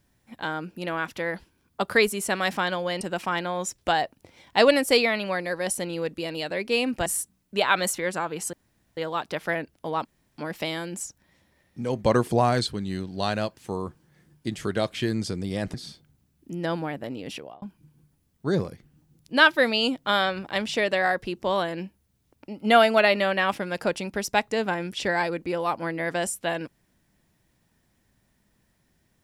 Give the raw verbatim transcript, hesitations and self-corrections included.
um, you know, after a crazy semifinal win to the finals. But I wouldn't say you're any more nervous than you would be any other game, but the atmosphere is obviously a lot different, a lot more fans. No butterflies when you line up for introductions and the anthems? No more than usual. Really? Not for me. Um, I'm sure there are people, and knowing what I know now from the coaching perspective, I'm sure I would be a lot more nervous than